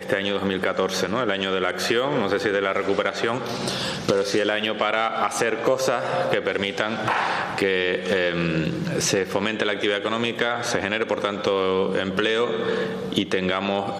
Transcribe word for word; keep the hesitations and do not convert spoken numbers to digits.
Este año dos mil catorce, ¿no? El año de la acción, no sé si de la recuperación, pero sí el año para hacer cosas que permitan que eh, se fomente la actividad económica, se genere, por tanto, empleo y tengamos